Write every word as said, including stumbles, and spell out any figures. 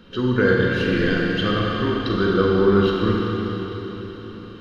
Pittura e regia sono frutto del lavoro esclusivo